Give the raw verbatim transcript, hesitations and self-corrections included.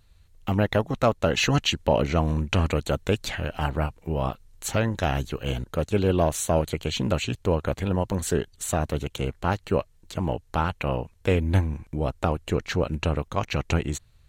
อเมริกาก็เตาเตะชัวจิปอรองจอจะเตะเชออาหรับว่าเชิงกายูเอ็นก็จะเลยรอเสาจะเกชินดอกชิตัวก็ที่เราบังสือซาตัวจะเกป้าจวดจะหมอป้าโตเตนึงว่าเตาจวดชวนจอก็จอดอิส